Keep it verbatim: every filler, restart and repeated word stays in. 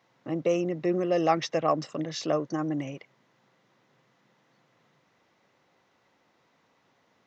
Mijn benen bungelen langs de rand van de sloot naar beneden.